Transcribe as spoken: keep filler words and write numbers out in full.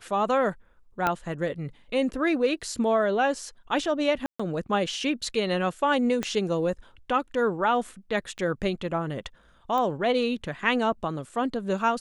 "Father," Ralph had written, "in three weeks, more or less, I shall be at home with my sheepskin and a fine new shingle with Doctor Ralph Dexter painted on it, all ready to hang up on the front of the house